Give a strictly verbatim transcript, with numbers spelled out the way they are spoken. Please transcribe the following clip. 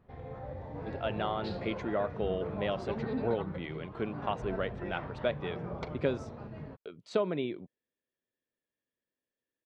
a non-patriarchal, male-centric worldview and couldn't possibly write from that perspective because so many